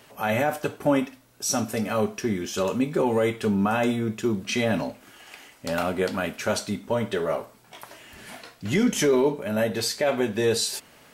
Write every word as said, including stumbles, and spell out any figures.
I have to point something out to you, so let me go right to my YouTube channel and I'll get my trusty pointer out. YouTube, and I discovered this